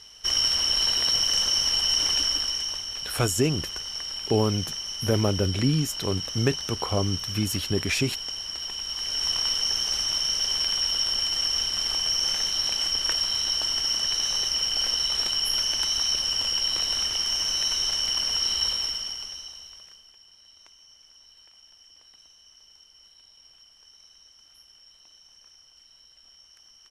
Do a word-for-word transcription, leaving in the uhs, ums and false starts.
versinkt. Und wenn man dann liest und mitbekommt, wie sich eine Geschichte